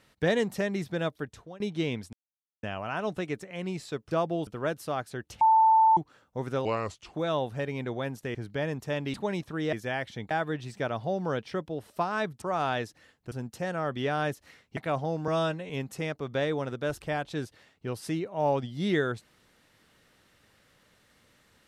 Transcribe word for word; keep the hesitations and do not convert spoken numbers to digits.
Benintendi's been up for twenty games now, and I don't think it's any doubles. The Red Sox are two over the last twelve heading into Wednesday because Benintendi, twenty-three his action average. He's got a homer, a triple, five tries, and ten R B Is. He got a home run in Tampa Bay, one of the best catches you'll see all year.